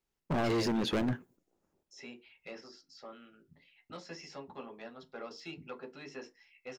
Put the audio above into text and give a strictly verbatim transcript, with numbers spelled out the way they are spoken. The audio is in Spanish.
Ah, sí, sí me suena. Sí, esos son, no sé si son colombianos, pero sí, lo que tú dices es